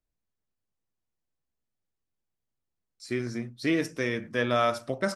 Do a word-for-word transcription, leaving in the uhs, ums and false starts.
Sí, sí, sí. Sí, este, de las pocas